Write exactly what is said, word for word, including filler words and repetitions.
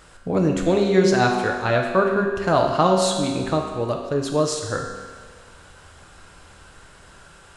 More than twenty years after, I have heard her tell how sweet and comfortable that place was to her.